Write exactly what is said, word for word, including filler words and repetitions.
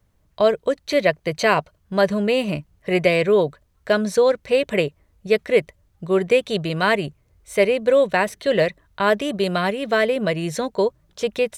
और उच्च रक्तचाप, मधुमेह, हृदय रोग, कमजोर फेफड़े, यकृत, गुर्दे की बीमारी, सेरेब्रो वास्क्युलर आदि बीमारी वाले मरीजों को चिकित्सा